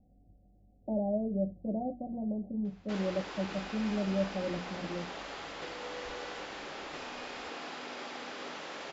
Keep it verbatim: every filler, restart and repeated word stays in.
Para ellos será eternamente un misterio la exaltación gloriosa de la carne.